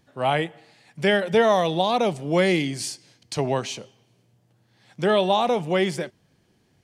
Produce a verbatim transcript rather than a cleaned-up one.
right? There, there are a lot of ways to worship. There are a lot of ways that